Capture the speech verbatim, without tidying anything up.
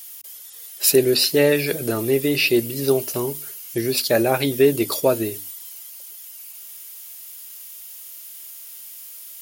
C'est le siège d'un évêché byzantin jusqu'à l'arrivée des croisés.